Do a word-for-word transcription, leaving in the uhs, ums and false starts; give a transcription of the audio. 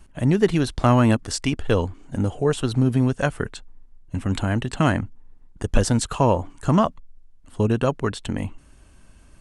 I knew that he was plowing up the steep hill, and the horse was moving with effort, and from time to time, the peasant's call, "Come up," floated upwards to me.